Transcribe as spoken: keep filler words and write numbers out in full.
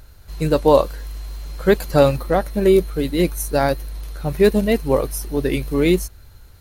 In the book, Crichton correctly predicts that computer networks would increase